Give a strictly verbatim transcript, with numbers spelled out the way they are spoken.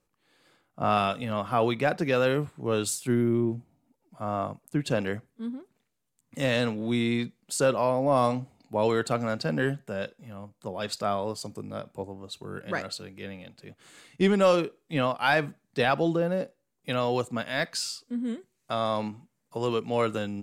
Uh, you know, how we got together was through uh, through Tinder. Mm-hmm. And we said all along while we were talking on Tinder that, you know, the lifestyle is something that both of us were interested right. in getting into. Even though, you know, I've dabbled in it, you know, with my ex, mm-hmm. um, a little bit more than